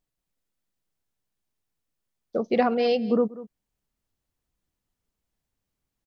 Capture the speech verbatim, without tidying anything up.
तो फिर हमें एक ग्रुप